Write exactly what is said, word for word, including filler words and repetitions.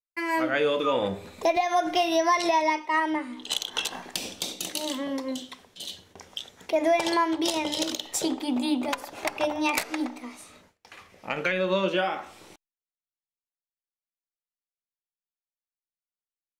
Acá hay otro. Tenemos que llevarle a la cama. Uh-huh. Que duerman bien, chiquititos, pequeñajitas. Han caído dos ya.